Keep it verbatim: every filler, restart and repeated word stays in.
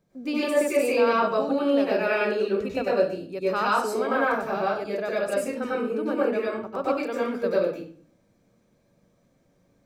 दिनस्य सेना बहूनि नगराणि लुठितवती, यथा सोमनाथः यत्र प्रसिद्धं हिन्दुमन्दिरम् अपवित्रं कृतवती।